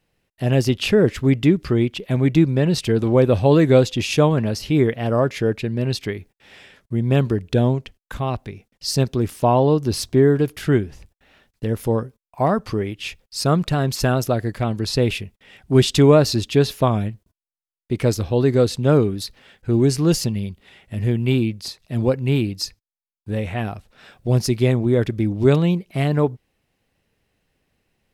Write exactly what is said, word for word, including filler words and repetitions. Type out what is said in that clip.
And as a church, we do preach and we do minister the way the Holy Ghost is showing us here at our church and ministry. Remember, don't copy. Simply follow the Spirit of truth. Therefore, our preach sometimes sounds like a conversation, which to us is just fine, because the Holy Ghost knows who is listening and who needs and what needs they have. Once again, we are to be willing and obedient.